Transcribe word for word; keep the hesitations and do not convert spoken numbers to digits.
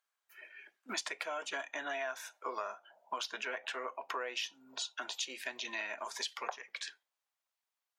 Mister Khaja Inayat Ullah was the Director of Operations and Chief Engineer of this project.